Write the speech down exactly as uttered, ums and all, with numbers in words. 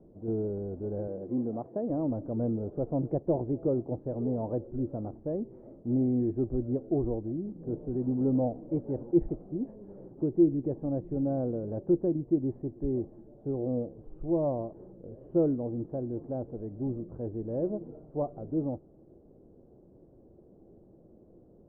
de, de la ville de Marseille. Hein. On a quand même soixante-quatorze écoles concernées en REP plus, à Marseille. Mais je peux dire aujourd'hui que ce dédoublement est effectif. Côté éducation nationale, la totalité des C P seront soit seuls dans une salle de classe avec douze ou treize élèves, soit à deux enseignants.